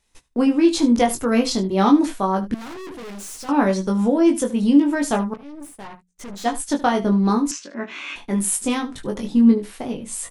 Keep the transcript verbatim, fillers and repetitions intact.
We reach in desperation beyond the fog, beyond the very stars. The voids of the universe are ransacked to justify the monster and stamped with a human face.